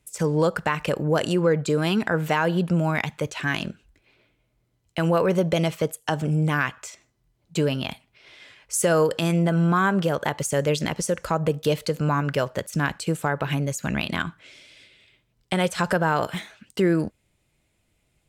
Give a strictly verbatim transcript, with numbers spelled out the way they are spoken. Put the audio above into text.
to look back at what you were doing or valued more at the time. And what were the benefits of not doing it? So in the mom guilt episode, there's an episode called The Gift of Mom Guilt that's not too far behind this one right now. And I talk about through